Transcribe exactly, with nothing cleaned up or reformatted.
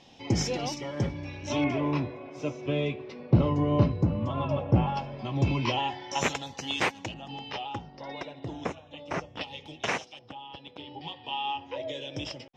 Zoom room, sa fake, no room. Mga mata, namumula, asa ng trees. Alam mo ba, bawalan tusa, kahit sa biyahe kung isa ka dyan, ikay bumaba. I got a mission.